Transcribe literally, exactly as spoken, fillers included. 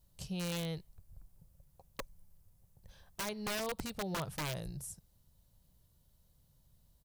can't. I know people want friends.